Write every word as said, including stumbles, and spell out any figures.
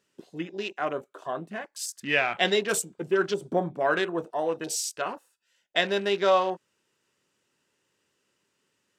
completely out of context. Yeah. And they just, they're just bombarded with all of this stuff. And then they go,